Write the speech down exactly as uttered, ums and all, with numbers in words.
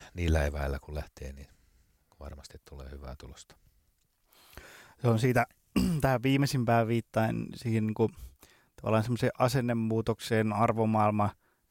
niillä eväillä kun lähtee, niin varmasti tulee hyvää tulosta. Se on siitä tähän viimeisimpään viittain siihen niin kuin, tavallaan semmoiseen asennemuutokseen, arvomaailma